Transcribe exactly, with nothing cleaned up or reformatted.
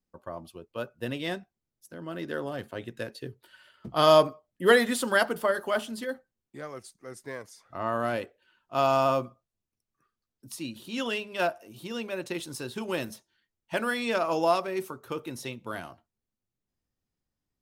problems with. But then again, it's their money, their life. I get that too. Um, you ready to do some rapid fire questions here? Yeah, let's let's dance. All right. Um, let's see. Healing uh, Healing Meditation says, who wins? Henry uh, Olave for Cook and Saint Brown.